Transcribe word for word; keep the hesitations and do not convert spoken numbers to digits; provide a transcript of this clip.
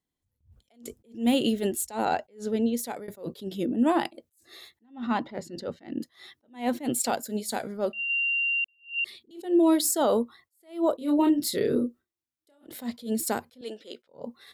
and it may even start is when you start revoking human rights. And I'm a hard person to offend, but my offense starts when you start revoking. Even more so, say what you want to, don't fucking start killing people.